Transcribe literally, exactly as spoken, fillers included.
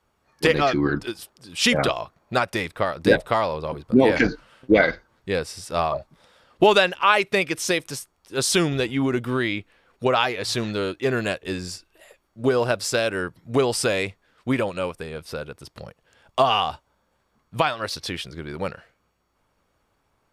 Da- uh, were, Sheepdog, yeah. not Dave Car- Dave yeah. Carlo's always been. No, yeah. yeah. Yes. Uh, well, then I think it's safe to assume that you would agree what I assume the internet is will have said or will say. We don't know if they have said at this point. Uh, Violent Restitution is going to be the winner.